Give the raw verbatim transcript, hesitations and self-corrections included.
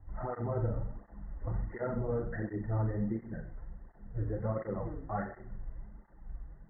Her mother was German and Italian descent, is the daughter of artists.